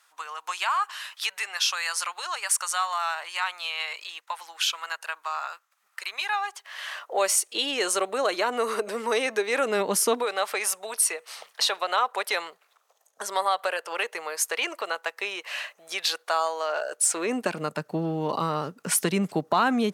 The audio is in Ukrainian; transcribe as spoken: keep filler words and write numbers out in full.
били. Бо я, єдине, що я зробила, я сказала Яні і Павлу, що мене треба кремірувати. Ось, і зробила Яну моєю довіреною особою на Фейсбуці, щоб вона потім змогла перетворити мою сторінку на такий діджитал-цвинтар, на таку а, сторінку пам'яті.